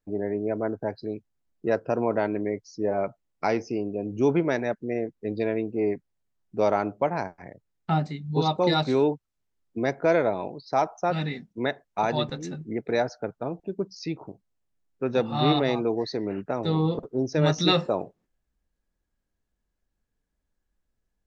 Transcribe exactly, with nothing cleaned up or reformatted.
Engineering या manufacturing या thermodynamics या आईसी इंजन, जो भी मैंने अपने इंजीनियरिंग के दौरान पढ़ा है, हाँ जी, वो उसका आपके आस। उपयोग मैं कर रहा हूँ। साथ साथ अरे, मैं आज बहुत भी अच्छा। ये प्रयास करता हूँ कि कुछ सीखूं। तो जब भी हाँ मैं इन हाँ। लोगों से मिलता हूँ तो तो इनसे मैं मतलब सीखता हूँ।